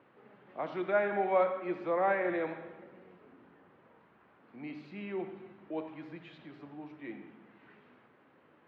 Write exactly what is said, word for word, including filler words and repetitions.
ожидаемого Израилем Мессию от языческих заблуждений.